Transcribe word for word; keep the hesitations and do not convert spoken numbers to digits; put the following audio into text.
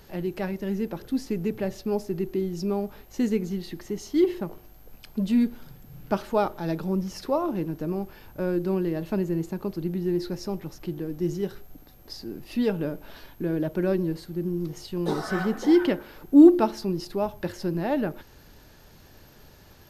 Elle est caractérisée par tous ces déplacements, ces dépaysements, ces exils successifs, dus parfois à la grande histoire, et notamment euh, dans les, à la fin des années cinquante, au début des années soixante, lorsqu'il désire se fuir le, le, la Pologne sous domination soviétique, ou par son histoire personnelle.